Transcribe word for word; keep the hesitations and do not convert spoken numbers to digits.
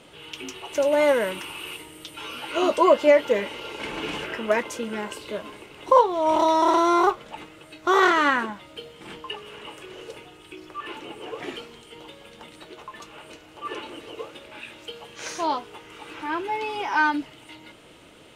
It's a lantern. Oh, oh, character. Karate master. Oh, ah. Oh, how many um